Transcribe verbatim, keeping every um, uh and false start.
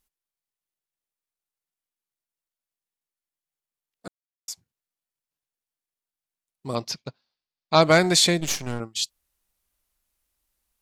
Mantıklı. Ha ben de şey düşünüyorum işte.